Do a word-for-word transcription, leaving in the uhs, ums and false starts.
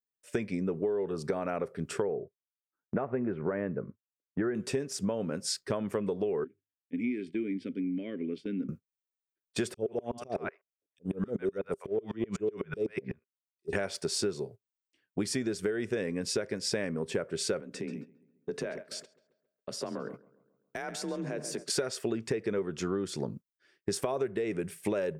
thinking the world has gone out of control. Nothing is random. Your intense moments come from the Lord, and he is doing something marvelous in them. Just hold on tight and remember that before we enjoy the bacon, it has to sizzle. We see this very thing in Second Samuel chapter seventeen. The text, a summary. Absalom had successfully taken over Jerusalem. His father David fled